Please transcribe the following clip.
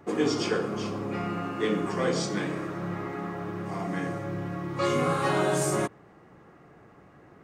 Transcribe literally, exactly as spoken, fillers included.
His church. In Christ's name. Amen.